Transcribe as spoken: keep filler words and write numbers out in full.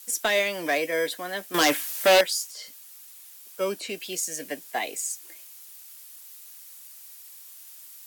Aspiring writers, one of my first go-to pieces of advice.